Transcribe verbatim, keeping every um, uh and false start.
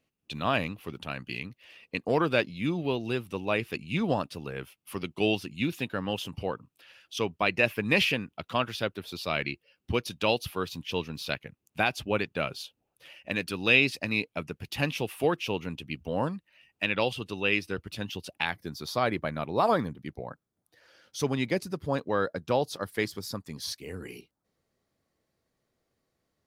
denying for the time being, in order that you will live the life that you want to live for the goals that you think are most important. So by definition, a contraceptive society puts adults first and children second. That's what it does. And it delays any of the potential for children to be born. And it also delays their potential to act in society by not allowing them to be born. So when you get to the point where adults are faced with something scary,